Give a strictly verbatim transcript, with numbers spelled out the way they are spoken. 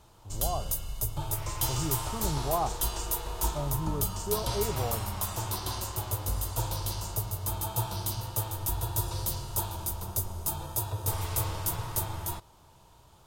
water. So he was swimming dry, and he was still able